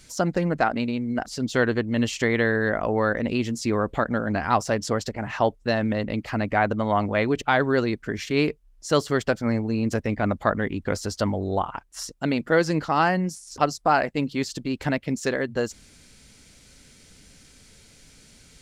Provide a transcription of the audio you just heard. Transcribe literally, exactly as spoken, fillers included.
something without needing some sort of administrator or an agency or a partner or an outside source to kind of help them and, and kind of guide them along the way, which I really appreciate. Salesforce definitely leans, I think, on the partner ecosystem a lot. I mean, pros and cons, HubSpot, I think, used to be kind of considered the